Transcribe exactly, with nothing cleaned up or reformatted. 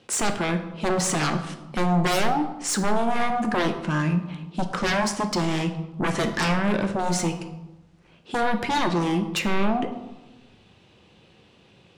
supper himself, and then, swinging on the grapevine, he closed the day with an hour of music. He repeatedly turned